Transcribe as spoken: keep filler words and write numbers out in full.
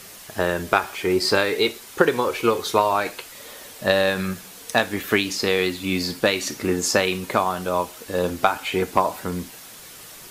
um, battery, so it pretty much looks like um, every three series uses basically the same kind of um, battery, apart from